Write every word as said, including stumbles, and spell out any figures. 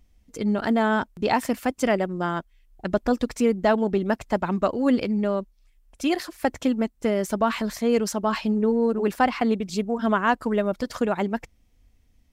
إنه أنا بآخر فترة لما بطلتوا كتير تداوموا بالمكتب عم بقول إنه كتير خفت كلمة صباح الخير وصباح النور والفرحة اللي بتجيبوها معاكم لما بتدخلوا على المكتب.